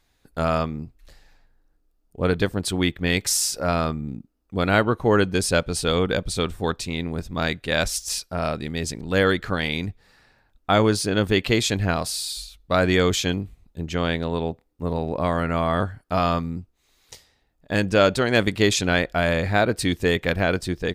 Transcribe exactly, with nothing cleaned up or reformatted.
Um, what a difference a week makes. Um, when I recorded this episode, episode fourteen, with my guests, uh, the amazing Larry Crane, I was in a vacation house by the ocean, enjoying a little little R and R. Um, and uh, during that vacation, I, I had a toothache. I'd had a toothache